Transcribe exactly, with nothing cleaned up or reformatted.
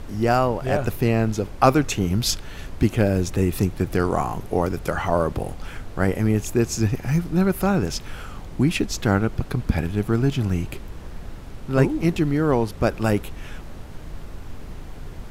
yell yeah. at the fans of other teams because they think that they're wrong or that they're horrible, right? I mean, it's it's. I've never thought of this. We should start up a competitive religion league, like Ooh. intramurals, but like